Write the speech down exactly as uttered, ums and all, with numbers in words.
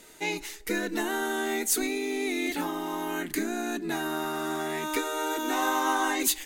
Good night, sweetheart. Good night. Good night.